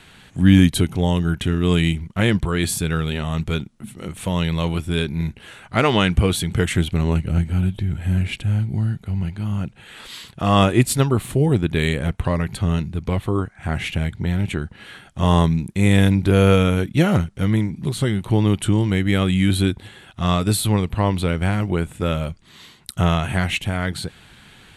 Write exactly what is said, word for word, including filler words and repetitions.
really took longer to really, I embraced it early on, but f- falling in love with it. And I don't mind posting pictures, but I'm like, I got to do hashtag work. Oh my God. Uh, it's number four of the day at Product Hunt, the Buffer Hashtag Manager. Um, and, uh, yeah, I mean, looks like a cool new tool. Maybe I'll use it. Uh, this is one of the problems that I've had with, uh, uh, hashtags